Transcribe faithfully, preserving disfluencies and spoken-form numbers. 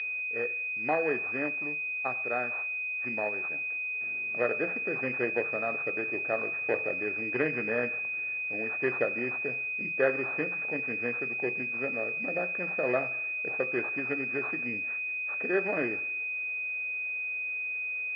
é, mau exemplo atrás de mau exemplo. Agora, deixa o presidente Jair Bolsonaro saber que o Carlos Fortaleza, um grande médico, um especialista, integra o Centro de Contingência do covid dezenove. Mas vai cancelar essa pesquisa no dia seguinte. Escrevam aí.